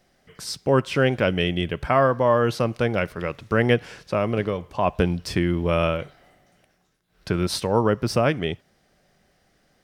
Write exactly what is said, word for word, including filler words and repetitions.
sports drink. I may need a power bar or something. I forgot to bring it. So I'm going to go pop into uh, to the store right beside me.